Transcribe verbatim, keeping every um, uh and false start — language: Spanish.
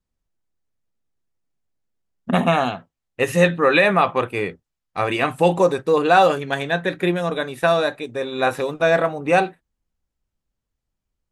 Ese es el problema, porque habrían focos de todos lados. Imagínate el crimen organizado de, aquí- de la Segunda Guerra Mundial.